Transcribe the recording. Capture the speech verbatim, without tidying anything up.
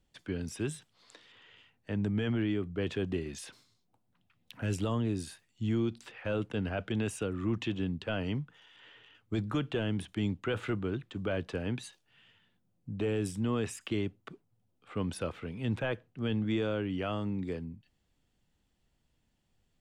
experiences and the memory of better days. As long as youth, health, and happiness are rooted in time, with good times being preferable to bad times, there's no escape from suffering. In fact, when we are young and